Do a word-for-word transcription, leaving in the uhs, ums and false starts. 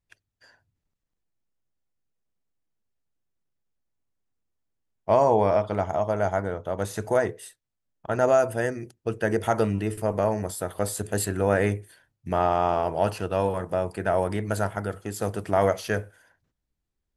اه هو اغلى اغلى حاجه يعتبر، بس كويس. انا بقى فاهم، قلت اجيب حاجه نضيفه بقى وما استرخصش، بحيث اللي هو ايه، ما ما اقعدش ادور بقى وكده، او اجيب مثلا حاجه رخيصه وتطلع وحشه.